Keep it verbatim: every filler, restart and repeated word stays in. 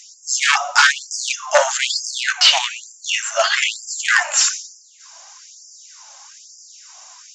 U I over U T.